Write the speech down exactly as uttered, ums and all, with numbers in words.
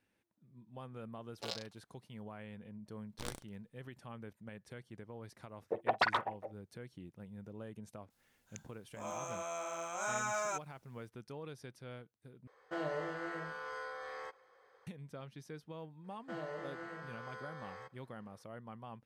one of the mothers were there just cooking away and, and doing turkey, and every time they've made turkey, they've always cut off the edges of the turkey, like, you know, the leg and stuff, and put it straight in the oven. And what happened was the daughter said to her, and um, she says, well, mum, uh, you know, my grandma, your grandma, sorry, my mum,